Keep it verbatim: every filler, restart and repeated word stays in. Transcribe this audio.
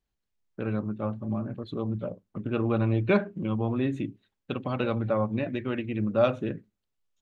පෙර ගම්මිතාව සමානයි පසු ගම්මිතාව. අපි කරපු ගණන එක මේ ඔබම ලේසි. ඒතර පහට ගම්මිතාවක් නෑ. දෙක වැඩි කිරීම දාසය.